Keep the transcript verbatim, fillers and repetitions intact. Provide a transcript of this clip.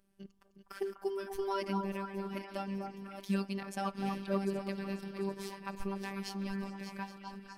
큰 꿈을 품어야 된다라고 했던 기억이 나서 여유롭게 만나서도 앞으로 나의 십 년 시간